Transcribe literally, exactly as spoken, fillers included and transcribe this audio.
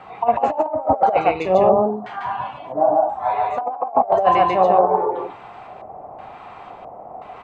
Ang kasama sa lechon. Sama sa lechon.